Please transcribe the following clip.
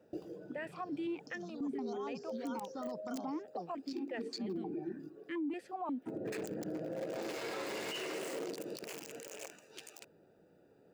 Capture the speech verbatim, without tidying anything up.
दासान्दि आंनि मोजां मोननाय दखानाव गोबां अफार सोलिगासिनो दं। आं बे समाव